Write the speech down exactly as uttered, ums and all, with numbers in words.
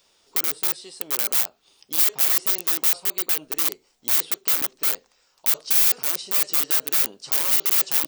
그릇을 씻음이라라. 이에 바리새인들과 서기관들이 예수께 묻되 어찌하여 당신의 제자들은 정의들의